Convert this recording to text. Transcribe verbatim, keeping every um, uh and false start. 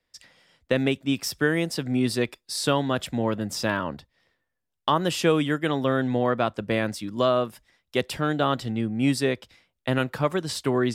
that make the experience of music so much more than sound. On the show, you're going to learn more about the bands you love, get turned on to new music, and uncover the stories